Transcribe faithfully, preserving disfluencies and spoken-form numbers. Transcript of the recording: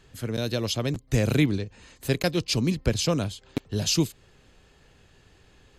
enfermedad, ya lo saben, terrible. Cerca de ocho mil personas la sufren.